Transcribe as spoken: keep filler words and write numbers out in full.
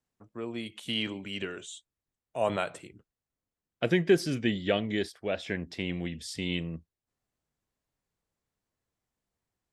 really key leaders on that team. I think this is the youngest Western team we've seen